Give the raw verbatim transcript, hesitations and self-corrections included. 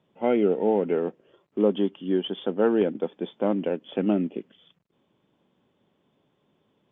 higher order logic uses a variant of the standard semantics.